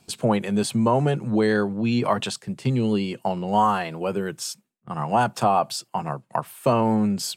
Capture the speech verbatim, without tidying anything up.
this point, in this moment where we are just continually online, whether it's on our laptops, on our, our phones,